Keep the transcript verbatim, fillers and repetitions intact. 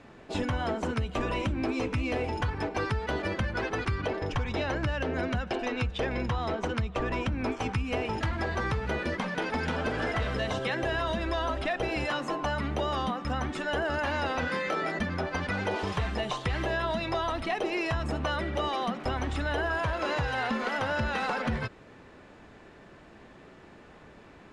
Çin ağzını körün gibi ey. Körgenlerine mepten iken bazını körün gibi ey. Devleşkende oymak ebi yazıdan baltamçılar. Devleşkende oymak ebi yazıdan baltamçılar.